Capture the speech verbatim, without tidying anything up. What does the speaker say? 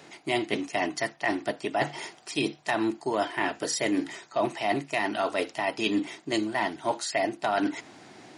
ยังเป็นการจัดตั้งปฏิบัติที่ต่ำกว่า ห้าเปอร์เซ็นต์ ของแผนการออกไว้ใต้ดิน หนึ่งล้านหกแสน ตอน